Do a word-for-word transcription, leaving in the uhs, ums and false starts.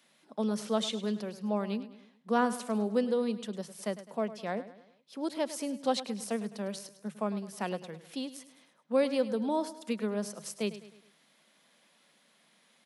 On a slushy winter's morning, glanced from a window into the said courtyard, he would have seen Plushkin's servitors performing salutary feats worthy of the most vigorous of state